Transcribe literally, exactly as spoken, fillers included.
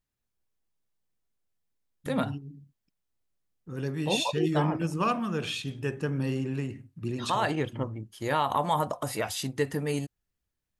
Değil mi? Öyle bir şey Olmalıydı abi. yönünüz var mıdır? Şiddete meyilli Hayır bilinçaltında. tabii ki ya, ama hadi- ya şiddete meyilli